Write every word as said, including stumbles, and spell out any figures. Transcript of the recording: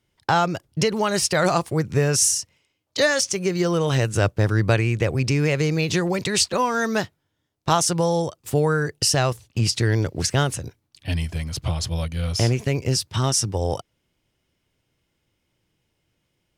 Um, did want to start off with this just to give you a little heads up, everybody, that we do have a major winter storm possible for southeastern Wisconsin. Anything is possible, I guess. Anything is possible.